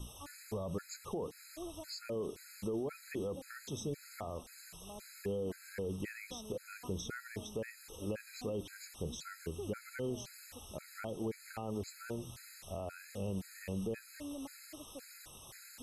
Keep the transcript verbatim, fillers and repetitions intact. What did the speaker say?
Robert Court. So the way of purchasing of the, the conservative state legislature, conservative governors, uh, right-wing congressmen, uh, and, and then